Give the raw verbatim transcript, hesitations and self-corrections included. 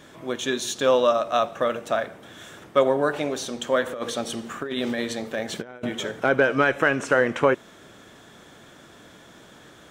which is still a, a prototype. But we're working with some toy folks on some pretty amazing things for the future. I bet my friend's starting toy.